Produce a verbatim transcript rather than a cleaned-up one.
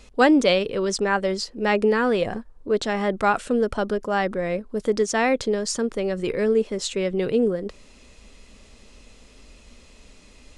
One day it was Mather's Magnalia, which I had brought from the public library with a desire to know something of the early history of New England.